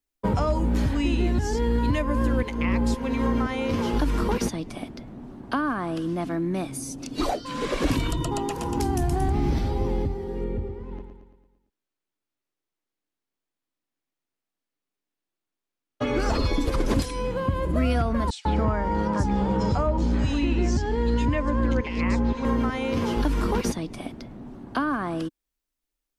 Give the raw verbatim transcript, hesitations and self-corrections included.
Oh, please. You never threw an axe when you were my age? Of course I did. I never missed. Real mature, Huggy. Oh, please. You never threw an axe when you were my age? Of course I did. I...